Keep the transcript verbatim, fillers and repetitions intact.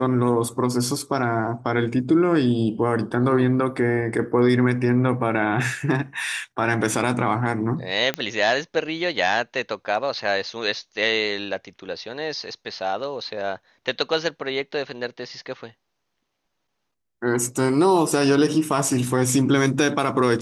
con los procesos para, para el título y pues ahorita ando viendo que, que puedo ir metiendo para, para empezar a trabajar, ¿no? Eh, felicidades, perrillo, ya te tocaba, o sea, es, un- este, la titulación es, es pesado, o sea, te tocó hacer proyecto, defender tesis, ¿qué fue? Este, no, o sea, yo elegí fácil, fue simplemente para aprovechar